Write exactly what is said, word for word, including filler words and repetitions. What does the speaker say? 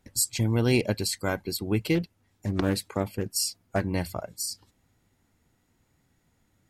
Generally are described as wicked, and most prophets are Nephites.